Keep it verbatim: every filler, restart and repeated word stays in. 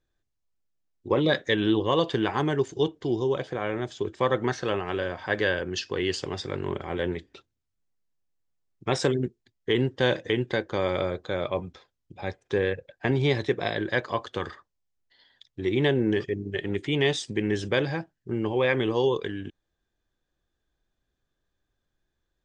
ولا الغلط اللي عمله في اوضته وهو قافل على نفسه اتفرج مثلا على حاجة مش كويسة مثلا على النت مثلا. انت انت ك كأب هت انهي هتبقى قلقاك اكتر؟ لقينا ان ان ان في ناس بالنسبة لها ان هو يعمل هو